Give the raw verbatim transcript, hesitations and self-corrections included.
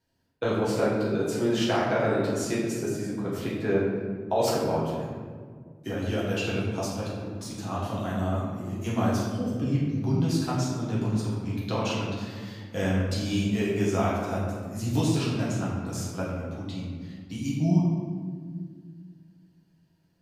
äh, Russland äh, zumindest stark daran interessiert ist, dass diese Konflikte ausgebaut werden. Ja, hier an der Stelle passt vielleicht ein Zitat von einer ehemals hochbeliebten Bundeskanzlerin der Bundesrepublik Deutschland, äh, die äh, gesagt hat, sie wusste schon ganz lange, dass Wladimir Putin die E U